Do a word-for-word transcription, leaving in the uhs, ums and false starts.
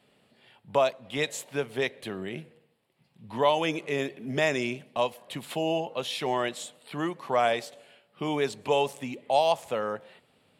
but gets the victory, growing in many of to full assurance through Christ, who is both the author